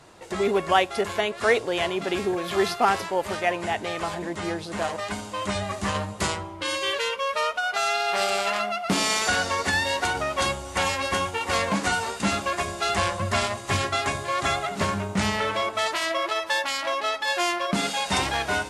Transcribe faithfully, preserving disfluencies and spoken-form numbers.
We would like to thank greatly anybody who was responsible for getting that name one hundred years ago.